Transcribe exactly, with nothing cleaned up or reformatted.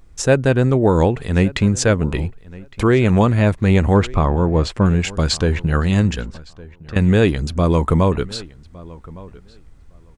said that in the world in eighteen seventy, three and one half million horsepower was furnished by stationary engines, ten millions by locomotives.